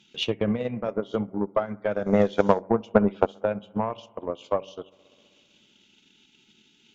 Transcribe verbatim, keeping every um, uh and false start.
L'aixecament va desenvolupar encara més amb alguns manifestants morts per les forces.